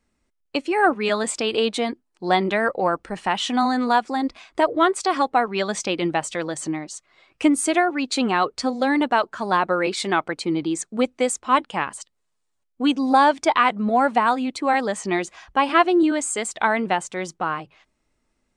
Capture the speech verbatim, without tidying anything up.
If you're a real estate agent, lender, or professional in Loveland that wants to help our real estate investor listeners, consider reaching out to learn about collaboration opportunities with this podcast. We'd love to add more value to our listeners by having you assist our investors by